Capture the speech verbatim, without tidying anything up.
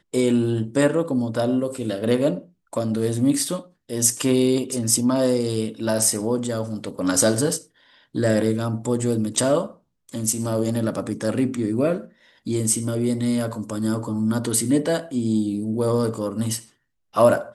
El perro como tal lo que le agregan cuando es mixto es que encima de la cebolla junto con las salsas le agregan pollo desmechado, encima viene la papita ripio igual y encima viene acompañado con una tocineta y un huevo de codorniz. Ahora,